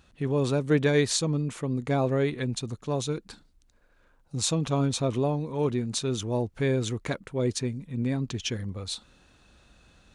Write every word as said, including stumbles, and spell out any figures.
He was every day summoned from the gallery into the closet, and sometimes had long audiences while peers were kept waiting in the antechambers.